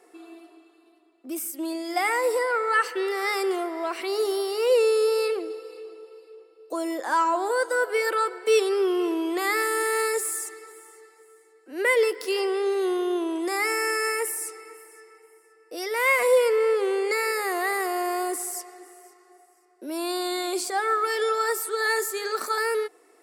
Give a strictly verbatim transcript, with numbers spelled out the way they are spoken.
بسم الله الرحمن الرحيم قل أعوذ برب الناس ملك الناس إله الناس من شر الوسواس الخناس